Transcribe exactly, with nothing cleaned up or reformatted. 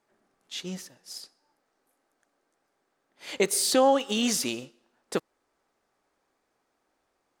Jesus. It's so easy